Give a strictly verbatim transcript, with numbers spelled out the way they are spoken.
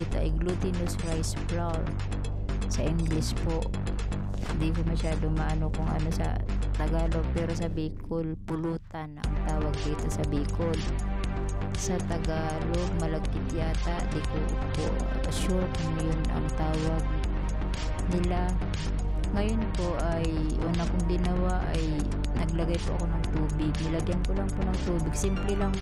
Ito ay glutinous rice flour. Sa English po. Hindi ko masyado maano kung ano sa Tagalog, pero sa Bicol, pulutan ang tawag dito sa Bicol. Sa Tagalog, malagkit yata. Di ko po sure kung yun ang tawag nila. Ngayon po ay una kong ginawa ay naglagay po ako ng tubig. Nilagyan ko lang po ng tubig. Simple lang